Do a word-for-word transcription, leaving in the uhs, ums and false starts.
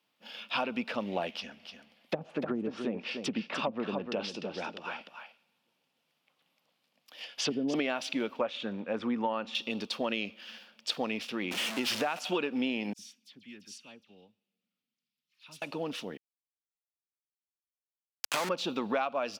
how to become like him. That's the greatest thing, to be covered in the dust of the rabbi. So then let me ask you a question as we launch into twenty twenty-three. If that's what it means to be a disciple, how's that going for you? How much of the rabbi's